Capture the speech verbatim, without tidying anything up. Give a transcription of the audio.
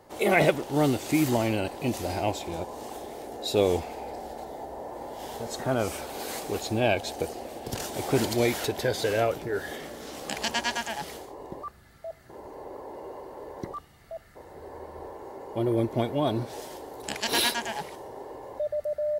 And I haven't run the feed line into the house yet. So that's kind of what's next, but I couldn't wait to test it out here. one to one point one.